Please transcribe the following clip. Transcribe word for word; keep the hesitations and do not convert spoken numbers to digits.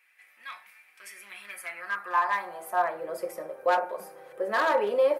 No, entonces imagínense, había una plaga en esa, hay una sección de cuartos. Pues nada, vine,